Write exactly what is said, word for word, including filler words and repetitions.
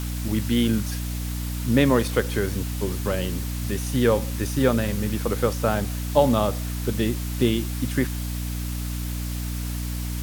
we build memory structures in people's brain. They see your they see your name maybe for the first time or not, but they they it